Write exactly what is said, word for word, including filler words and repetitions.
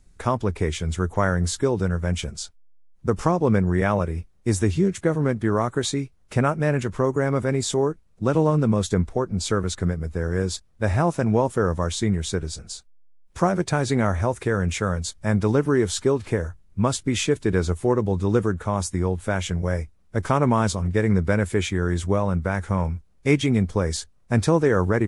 complications requiring skilled interventions. The problem in reality is the huge government bureaucracy cannot manage a program of any sort, let alone the most important service commitment there is, the health and welfare of our senior citizens. Privatizing our healthcare insurance and delivery of skilled care must be shifted as affordable delivered costs the old-fashioned way, economize on getting the beneficiaries well and back home, aging in place, until they are ready